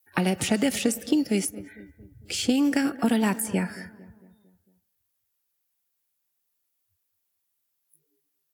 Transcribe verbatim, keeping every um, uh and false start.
Ale przede wszystkim to jest księga o relacjach.